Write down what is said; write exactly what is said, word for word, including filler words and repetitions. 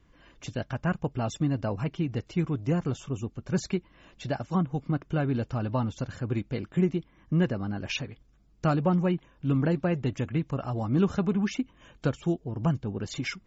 چې د قطر په پلازمینه دوحه کې د تیرو دیارلس ورځو په ترڅ کې چې د افغان حکومت پلاوي له طالبانو سره خبرې پیل کړې دي نه ده منله شوې. طالبان وایي لومړی باید د جګړې پر عواملو خبرې وشي تر څو اوربند ته ورسیږو.